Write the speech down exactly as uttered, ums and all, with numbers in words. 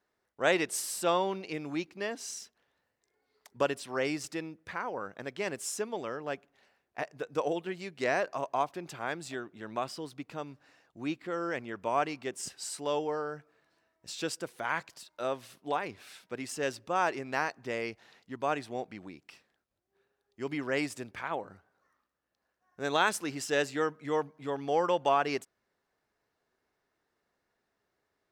right? It's sown in weakness, but it's raised in power. And again, it's similar. Like the, the older you get, oftentimes your, your muscles become weaker and your body gets slower. It's just a fact of life. But he says, but in that day, your bodies won't be weak. You'll be raised in power. And then lastly, he says, your, your, your mortal body, it's